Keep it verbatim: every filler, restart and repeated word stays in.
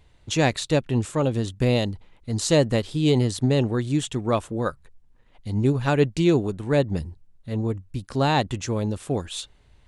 Jack stepped in front of his band and said that he and his men were used to rough work and knew how to deal with Redmen and would be glad to join the force.